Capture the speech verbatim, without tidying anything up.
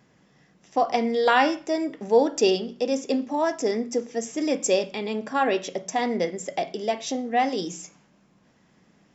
For enlightened voting, it is important to facilitate and encourage attendance at election rallies.